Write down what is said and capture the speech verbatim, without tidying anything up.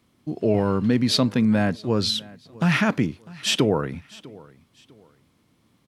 or maybe something that was a happy story.